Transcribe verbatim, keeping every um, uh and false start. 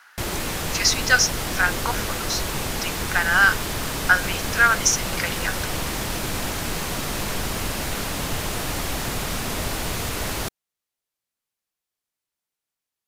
Jesuitas francófonos de Canadá administraban ese vicariato.